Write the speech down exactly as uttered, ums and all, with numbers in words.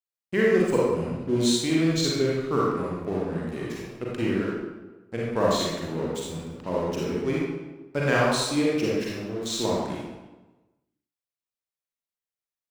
Here the footman, whose feelings had been hurt on a former occasion, appeared, and crossing to Rosamond apologetically, announced the objectionable Sloppy.